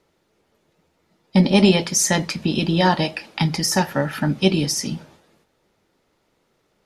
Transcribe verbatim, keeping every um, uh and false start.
An idiot is said to be idiotic and to suffer from idiocy.